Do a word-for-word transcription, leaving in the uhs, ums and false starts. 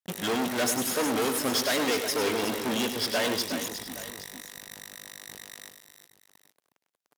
Lump lassen Funde von Steinwerkzeugen und polierte Steine stehen.